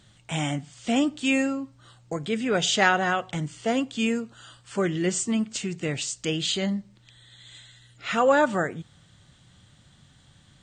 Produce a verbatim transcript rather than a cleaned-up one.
and thank you, or give you a shout out and thank you for listening to their station. However,